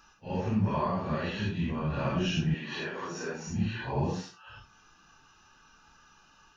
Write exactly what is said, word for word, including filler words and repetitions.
Offenbar reichte die vandalische Militärpräsenz nicht aus,